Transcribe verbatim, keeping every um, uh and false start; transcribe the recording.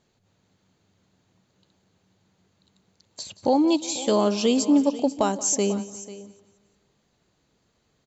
вспомнить все жизнь в оккупации